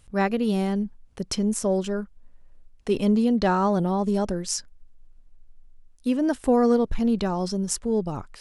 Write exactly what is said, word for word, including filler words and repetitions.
Raggedy Ann, the Tin Soldier, the Indian Doll, and all the others. Even the four little penny dolls in the spool box.